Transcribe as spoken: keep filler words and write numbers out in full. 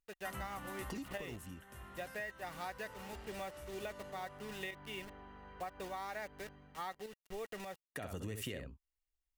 जकाँ होइत छै, जतय जहाजक मुख्य मस्तूलक पाछू लेकिन पतवारक आगू छोट मस्तूल।